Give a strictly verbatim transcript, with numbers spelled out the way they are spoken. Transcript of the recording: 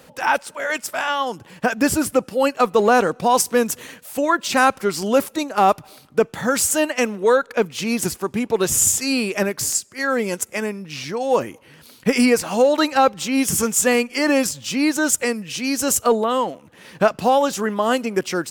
That's where it's found. This is the point of the letter. Paul spends four chapters lifting up the person and work of Jesus for people to see and experience and enjoy. He is holding up Jesus and saying, it is Jesus and Jesus alone. Uh, Paul is reminding the church